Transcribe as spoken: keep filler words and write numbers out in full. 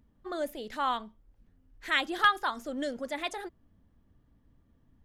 มือสีทองหายที่ห้องสองศูนย์หนึ่งคุณจะให้เจ้าทำ